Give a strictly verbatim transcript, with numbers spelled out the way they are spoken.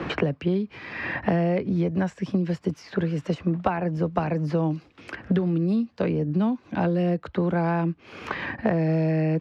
lepiej. Jedna z tych inwestycji, z których jesteśmy bardzo, bardzo dumni, to jedno, ale która